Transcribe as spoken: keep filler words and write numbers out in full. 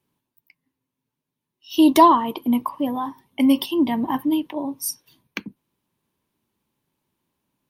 He died in Aquila in the Kingdom of Naples.